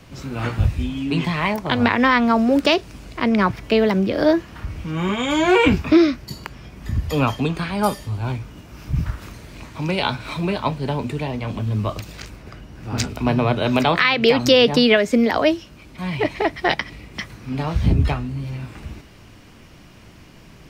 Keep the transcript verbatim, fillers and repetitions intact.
Biến thái quá. Anh bảo nó ăn ngon muốn chết. Anh Ngọc kêu làm dữ. Ngọc biến thái không? Trời, không biết không biết ông từ đâu cũng chui ra là nhận mình làm vợ. Mình mình, mình đấu ai biểu chê chi rồi xin lỗi. Mình đấu thêm chồng